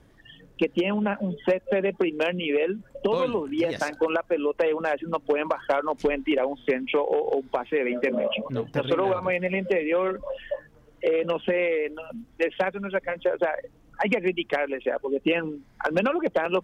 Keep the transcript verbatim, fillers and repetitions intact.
que tienen una, un césped de primer nivel, todos los días están con la pelota y una vez no pueden bajar, no pueden tirar un centro o, o un pase de veinte metros. No, Nosotros jugamos en el interior, eh, no sé, no, desastre en nuestra cancha, o sea, hay que criticarles ya, porque tienen, al menos lo que están los